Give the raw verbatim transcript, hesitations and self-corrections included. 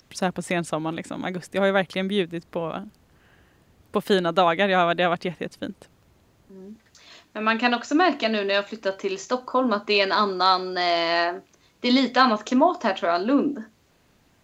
så här på sensommaren liksom. Augusti har ju verkligen bjudit på, på fina dagar. Ja, det har varit jätte, jättefint. Mm. Men man kan också märka nu när jag flyttat till Stockholm att det är en annan, eh, det är lite annat klimat här tror jag än Lund.